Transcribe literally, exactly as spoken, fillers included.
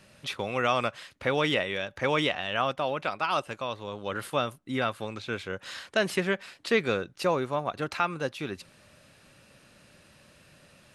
穷，然后呢陪我演员陪我演，然后到我长大了才告诉我我是万亿万富翁的事实。但其实这个教育方法就是他们在剧里